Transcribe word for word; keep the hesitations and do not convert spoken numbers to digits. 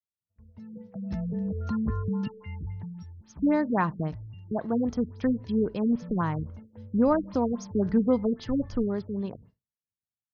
Square Graphics, Atlanta Street View Inside, your source for Google Virtual Tours in the